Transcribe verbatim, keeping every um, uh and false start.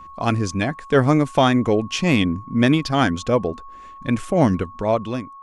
On his neck there hung a fine gold chain, many times doubled, and formed of broad links.